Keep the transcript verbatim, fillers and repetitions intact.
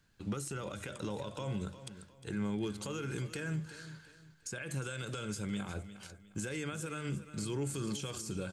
بس لو أك... لو أقمنا الموجود قدر الإمكان، ساعتها ده نقدر نسميه عدل. زي مثلا ظروف الشخص ده،